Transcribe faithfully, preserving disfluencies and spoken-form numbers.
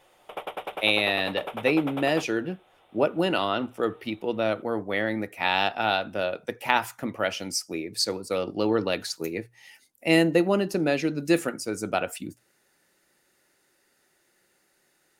and they measured what went on for people that were wearing the ca- uh, the the calf compression sleeve. So it was a lower leg sleeve, and they wanted to measure the differences about a few